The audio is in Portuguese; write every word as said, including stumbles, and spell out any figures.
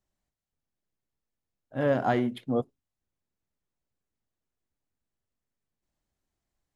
É, aí, tipo,